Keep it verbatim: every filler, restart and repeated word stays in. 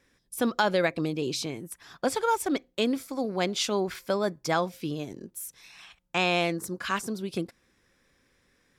some other recommendations. Let's talk about some influential Philadelphians and some costumes we can